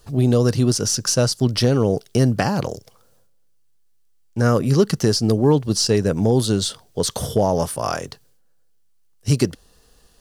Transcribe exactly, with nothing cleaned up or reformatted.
we know that he was a successful general in battle. Now, you look at this, and the world would say that Moses was qualified. He could